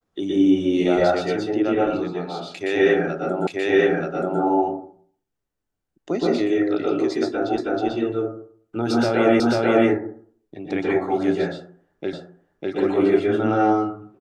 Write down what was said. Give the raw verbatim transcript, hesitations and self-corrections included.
y hacer sentir a los demás que de verdad no, que de verdad no, pues que lo que se están, se están haciendo no está bien, está bien, entre comillas. El, el colegio es una